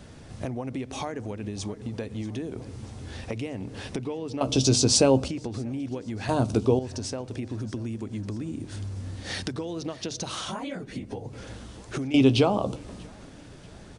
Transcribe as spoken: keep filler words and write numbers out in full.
and want to be a part of what it is what you, that you do. Again, the goal is not just to sell people who need what you have. The goal is to sell to people who believe what you believe. The goal is not just to hire people who need a job.